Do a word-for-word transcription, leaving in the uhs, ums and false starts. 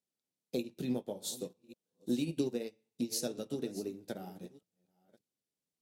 è il primo posto, lì dove il Salvatore vuole entrare.